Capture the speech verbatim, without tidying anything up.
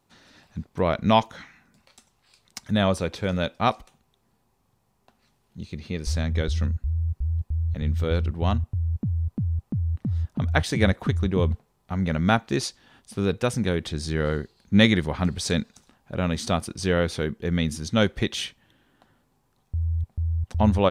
and bright knock. Now as I turn that up, you can hear the sound goes from an inverted one. I'm actually going to quickly do a, I'm going to map this so that it doesn't go to zero, negative one hundred percent. It only starts at zero, so it means there's no pitch envelope